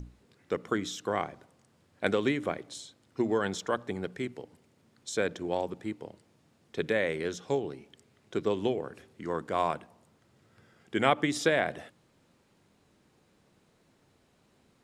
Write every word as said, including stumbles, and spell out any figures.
The priest scribe and the Levites who were instructing the people said to all the people, "Today is holy to the Lord your God. Do not be sad